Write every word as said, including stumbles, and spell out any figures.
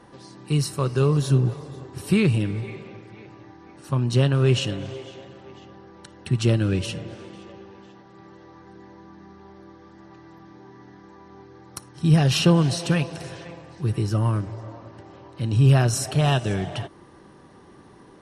is for those who fear Him from generation to generation. He has shown strength with His arm, and He has scattered